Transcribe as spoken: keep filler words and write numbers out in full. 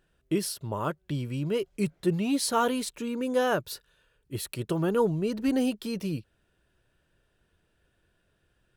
इस smart TV में इतनी सारी स्ट्रीमिंग ऐप्स! इसकी तो मैंने उम्मीद भी नहीं की थी।